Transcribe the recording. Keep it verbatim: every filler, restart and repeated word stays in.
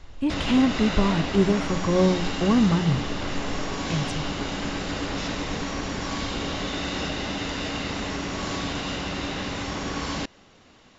It can't be bought either for gold or money. Answer.